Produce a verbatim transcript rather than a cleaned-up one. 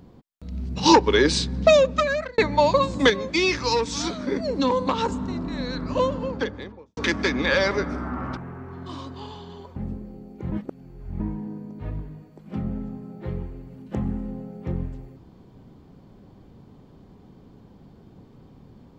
¿Pobres? ¡Paupérrimos! ¡Mendigos! No más dinero. Tenemos que tener...